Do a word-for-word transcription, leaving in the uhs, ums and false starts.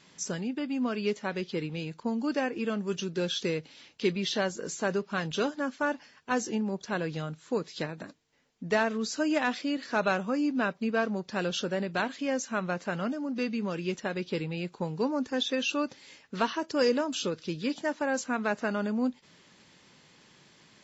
سانی به بیماری تب کریمه کنگو در ایران وجود داشته که بیش از صد و پنجاه نفر از این مبتلایان فوت کردند. در روزهای اخیر خبرهایی مبنی بر مبتلا شدن برخی از هموطنانمون به بیماری تب کریمه کنگو منتشر شد و حتی اعلام شد که یک نفر از هموطنانمون